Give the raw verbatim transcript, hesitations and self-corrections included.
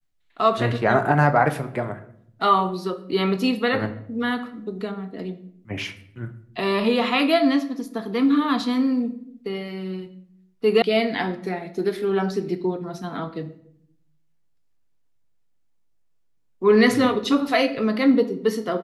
اه بشكل ماشي، يعني كامل. انا هبقى عارفها بالجامعة. اه بالظبط، يعني ما تيجي في بالك تحط تمام. في دماغك بالجامعة تقريبا. ماشي. مم. آه هي حاجة الناس بتستخدمها عشان ت... تجمع مكان او ت- تضيف له لمسة ديكور مثلا او كده. والناس لما مم. بتشوفها في اي مكان بتتبسط او